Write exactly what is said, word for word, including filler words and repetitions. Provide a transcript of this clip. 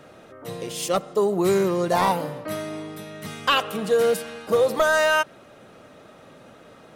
They shut the world out. I can just close my eyes.